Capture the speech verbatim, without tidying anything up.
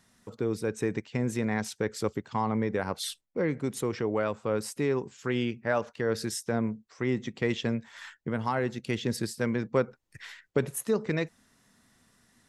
of those, let's say, the Keynesian aspects of economy. They have very good social welfare, still free healthcare system, free education, even higher education system, but but it's still connected